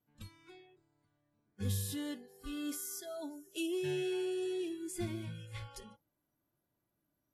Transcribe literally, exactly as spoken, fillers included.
It should be so easy.